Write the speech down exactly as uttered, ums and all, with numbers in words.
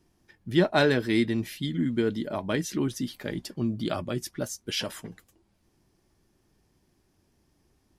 Wir alle reden viel über die Arbeitslosigkeit und die Arbeitsplatzbeschaffung.